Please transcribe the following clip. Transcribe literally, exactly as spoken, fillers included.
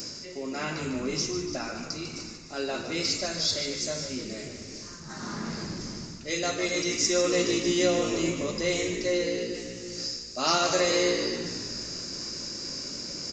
con animo esultanti alla festa senza fine. E la benedizione di Dio Onnipotente, Padre,